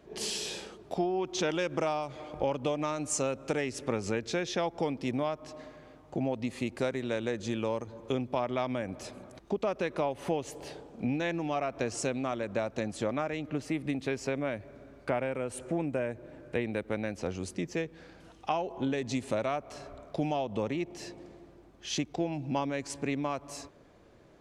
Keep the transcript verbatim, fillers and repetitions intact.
cu celebra ordonanță treisprezece și au continuat cu modificările legilor în Parlament. Cu toate că au fost nenumărate semnale de atenționare, inclusiv din C S M, care răspunde de independența justiției, au legiferat cum au dorit și cum m-am exprimat